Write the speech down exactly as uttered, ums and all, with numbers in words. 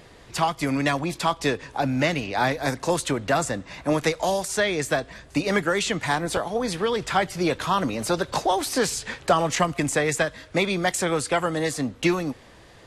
talked to, and now we've talked to uh, many, uh, close to a dozen, and what they all say is that the immigration patterns are always really tied to the economy. And so the closest Donald Trump can say is that maybe Mexico's government isn't doing